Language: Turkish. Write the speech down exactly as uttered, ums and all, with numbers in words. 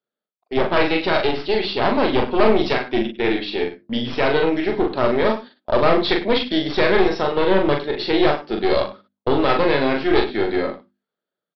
Yapay zeka eski bir şey ama yapılamayacak dedikleri bir şey. Bilgisayarların gücü kurtarmıyor. Adam çıkmış bilgisayarlar insanlara makine şey yaptı diyor. Onlardan enerji üretiyor diyor.